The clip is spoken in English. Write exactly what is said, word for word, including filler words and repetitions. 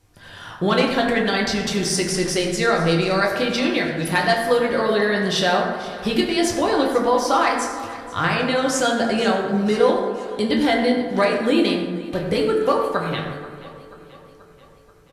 one eight hundred, nine two two, six six eight zero, maybe R F K Junior We've had that floated earlier in the show. He could be a spoiler for both sides. I know some, you know, middle, independent, right-leaning, but they would vote for him.